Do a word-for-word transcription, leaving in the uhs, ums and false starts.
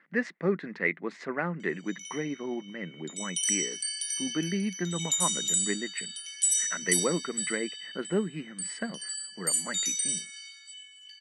This potentate was surrounded with grave old men with white beards, who believed in the Mohammedan religion, and they welcomed Drake as though he himself were a mighty king.